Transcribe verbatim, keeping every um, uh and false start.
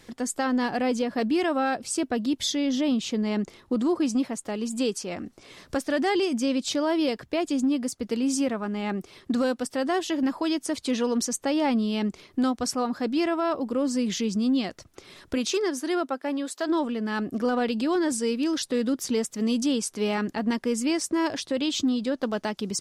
Татарстана Радия Хабирова все погибшие женщины. У двух из них остались дети. Пострадали девять человек, пять из них госпитализированные. Двое пострадавших находятся в тяжелом состоянии, но, по словам Хабирова, угрозы их жизни нет. Причина взрыва пока не установлена. Глава региона заявил, что идут следственные действия. Однако известно, что речь не идет об атаке беспилотников.